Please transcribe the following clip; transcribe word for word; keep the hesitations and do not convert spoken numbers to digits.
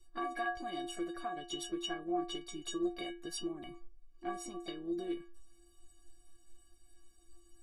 I've got plans for the cottages which I wanted you to look at this morning. I think they will do.